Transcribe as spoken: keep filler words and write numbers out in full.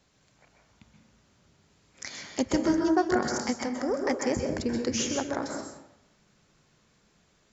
Это был не вопрос, это был ответ на предыдущий вопрос.